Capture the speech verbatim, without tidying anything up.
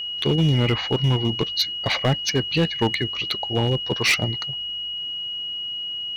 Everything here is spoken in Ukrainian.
Готові на реформи виборці, а фракція п'ять років критикувала Порошенка.